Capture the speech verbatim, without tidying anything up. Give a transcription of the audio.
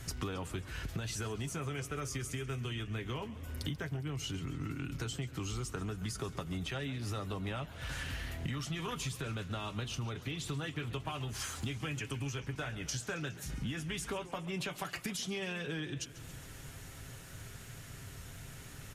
z play-offy nasi zawodnicy. Natomiast teraz jest jeden do jednego i tak mówią też niektórzy, że Stelmet blisko odpadnięcia i z Radomia już nie wróci Stelmet na mecz numer pięć. To najpierw do panów niech będzie to duże pytanie. Czy Stelmet jest blisko odpadnięcia faktycznie? Czy...